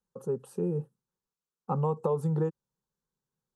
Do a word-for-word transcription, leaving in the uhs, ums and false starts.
Aí pra você anotar os ingredientes.